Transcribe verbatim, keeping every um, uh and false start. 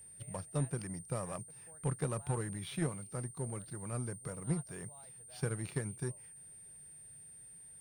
bastante limitada, porque la prohibición, tal y como el tribunal le permite ser vigente,